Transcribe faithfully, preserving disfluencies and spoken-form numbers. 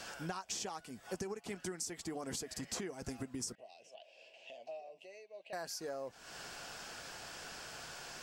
not shocking. If they would have came through in sixty-one or sixty-two, I think we'd be surprised. Uh, Gabe Ocasio